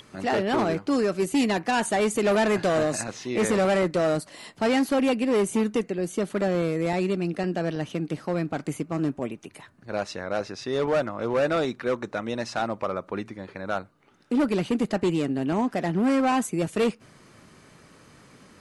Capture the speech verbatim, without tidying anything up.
Claro, estudio. no, estudio, oficina, casa, es el hogar de todos. Así es. Es el hogar de todos. Fabián Soria, quiero decirte, te lo decía fuera de, de aire, me encanta ver la gente joven participando en política. Gracias, gracias. Sí, es bueno, es bueno y creo que también es sano para la política en general. Es lo que la gente está pidiendo, ¿no? Caras nuevas, ideas frescas.